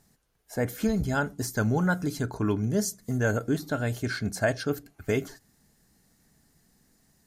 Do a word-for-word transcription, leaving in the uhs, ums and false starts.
Seit vielen Jahren ist er monatlicher Kolumnist in der österreichischen Zeitschrift Welt.